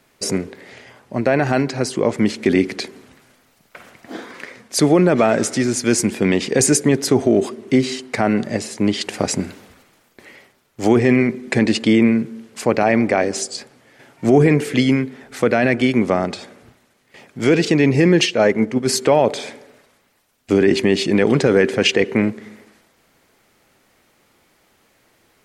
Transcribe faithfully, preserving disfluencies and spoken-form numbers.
und deine Hand hast du auf mich gelegt. Zu wunderbar ist dieses Wissen für mich. Es ist mir zu hoch. Ich kann es nicht fassen. Wohin könnte ich gehen vor deinem Geist? Wohin fliehen vor deiner Gegenwart? Würde ich in den Himmel steigen, du bist dort. Würde ich mich in der Unterwelt verstecken,